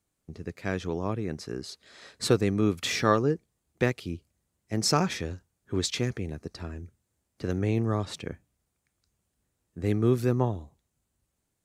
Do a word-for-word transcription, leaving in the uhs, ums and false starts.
to the casual audiences, so they moved Charlotte, Becky, and Sasha, who was champion at the time, to the main roster. They moved them all